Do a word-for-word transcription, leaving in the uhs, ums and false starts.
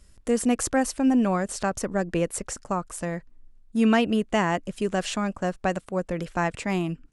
There's an express from the north, stops at Rugby at six o'clock, sir. You might meet that if you left Shorncliffe by the four thirty-five train.